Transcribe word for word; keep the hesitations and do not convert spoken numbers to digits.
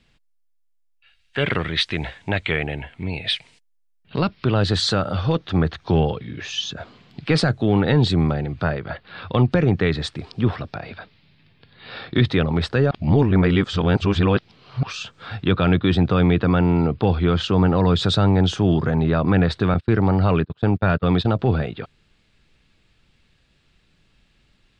Terroristin näköinen mies. Lappilaisessa Hotmet K Y:ssä kesäkuun ensimmäinen päivä on perinteisesti juhlapäivä. Yhtiönomistaja Mullimäi Livsoven Susiloimus, joka nykyisin toimii tämän Pohjois-Suomen oloissa sangen suuren ja menestyvän firman hallituksen päätoimisena puheenjohtajana.